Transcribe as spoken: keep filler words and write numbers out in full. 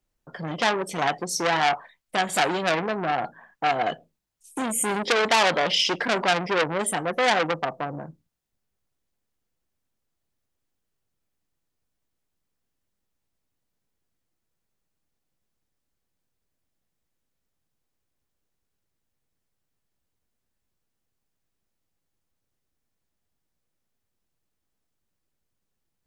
可能照顾起来不需要像小婴儿那么呃细心周到的时刻关注。有没有想过这样一个宝宝呢？